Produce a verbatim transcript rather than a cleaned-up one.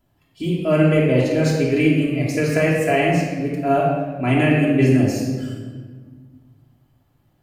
He earned a bachelor's degree in exercise science with a minor in business.